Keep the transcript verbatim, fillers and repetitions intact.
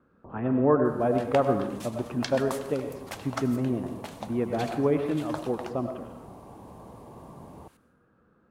I am ordered by the government of the Confederate States to demand the evacuation of Fort Sumter.